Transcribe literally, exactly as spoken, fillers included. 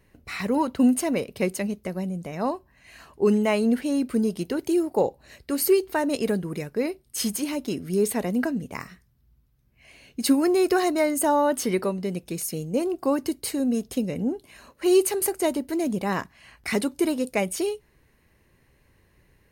바로 동참을 결정했다고 하는데요. 온라인 회의 분위기도 띄우고 또 스윗팜의 이런 노력을 지지하기 위해서라는 겁니다. 좋은 일도 하면서 즐거움도 느낄 수 있는 고투투 미팅은 회의 참석자들뿐 아니라 가족들에게까지